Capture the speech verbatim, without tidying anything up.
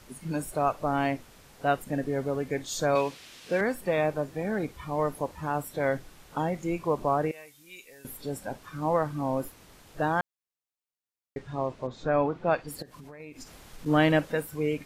is going to stop by. That's going to be a really good show. Thursday, I have a very powerful pastor, I D Guabadia. He is just a powerhouse. That's a very powerful show. We've got just a great lineup this week.